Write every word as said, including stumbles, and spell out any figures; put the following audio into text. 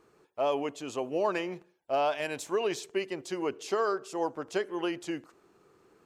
uh, which is a warning, uh, and it's really speaking to a church, or particularly to